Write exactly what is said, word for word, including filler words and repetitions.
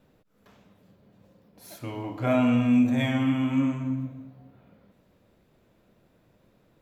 സുഗന്ധിം